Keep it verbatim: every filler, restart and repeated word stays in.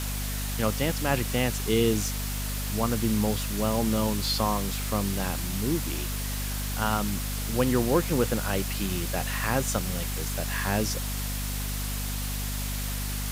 You know, Dance Magic Dance is one of the most well-known songs from that movie. Um, when you're working with an I P that has something like this, that has